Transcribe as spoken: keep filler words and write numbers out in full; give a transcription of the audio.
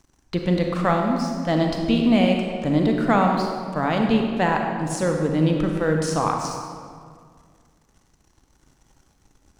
Dip into crumbs, then into beaten egg, then into crumbs, fry in deep fat, and serve with any preferred sauce.